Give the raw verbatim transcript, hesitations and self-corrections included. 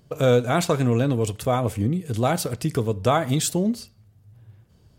Uh, de aanslag in Orlando was op twaalf juni. Het laatste artikel wat daarin stond